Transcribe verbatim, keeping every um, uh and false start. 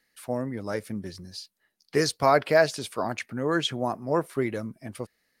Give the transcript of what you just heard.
transform your life and business. This podcast is for entrepreneurs who want more freedom and fulfillment.